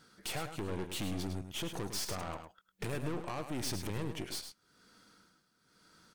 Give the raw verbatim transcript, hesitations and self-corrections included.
calculator keys in the chiclet style. It had no obvious advantages.